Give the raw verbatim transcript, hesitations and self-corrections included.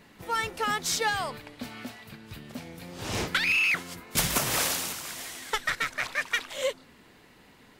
Flying conch shell!